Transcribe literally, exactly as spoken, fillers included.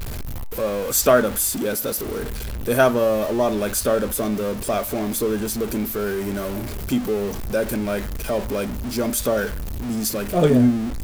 uh, startups. Yes, that's the word. They have a, a lot of like startups on the platform, so they're just looking for, you know, people that can like help like jumpstart these like oh, yeah. new